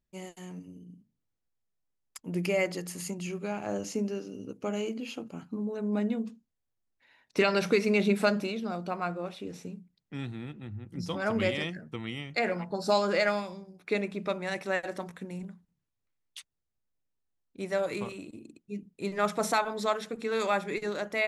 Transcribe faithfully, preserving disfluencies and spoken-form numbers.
hum, de gadgets, assim, de jogar, assim, de, de aparelhos, opá, não me lembro mais nenhum. Tirando as coisinhas infantis, não é? O Tamagotchi, assim. Uhum, uhum. Isso não Então, era um também gadget, é, era também é. era uma consola, era um pequeno equipamento, aquilo era tão pequenino. E, da- Pá, e, e- e nós passávamos horas com aquilo, eu, às ve- eu até